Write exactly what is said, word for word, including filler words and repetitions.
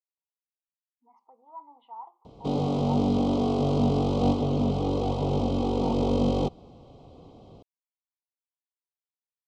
Несподіваний жарт.